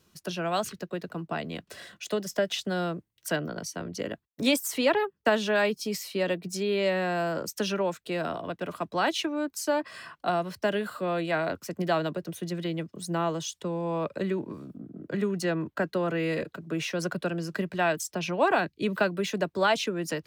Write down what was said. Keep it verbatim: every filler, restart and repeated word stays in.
стажировался в такой-то компании, что достаточно ценно на самом деле. Есть сферы, та же ай ти-сфера, где стажировки, во-первых, оплачиваются, а, во-вторых, я, кстати, недавно об этом с удивлением узнала, что лю- людям, которые как бы еще за которыми закрепляют стажера, им как бы еще доплачивают за это